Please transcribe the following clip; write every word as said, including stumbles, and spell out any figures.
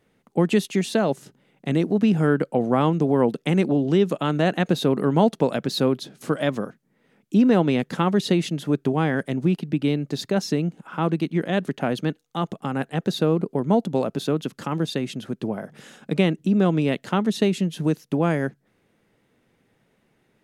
or just yourself, and it will be heard around the world, and it will live on that episode or multiple episodes forever. Email me at Conversations with Dwyer, and we could begin discussing how to get your advertisement up on an episode or multiple episodes of Conversations with Dwyer. Again, email me at Conversations with Dwyer